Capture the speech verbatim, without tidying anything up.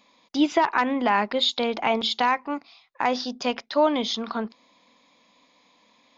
Diese Anlage stellt einen starken architektonischen Kontrast dar.